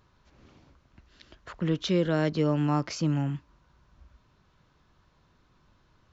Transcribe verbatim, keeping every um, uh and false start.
включи радио максимум